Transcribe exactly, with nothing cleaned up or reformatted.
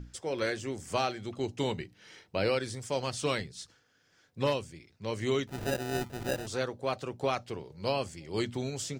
Colégio Vale do Curtume. Maiores informações: nove nove oito zero oito zero quatro quatro, nove oito um cinco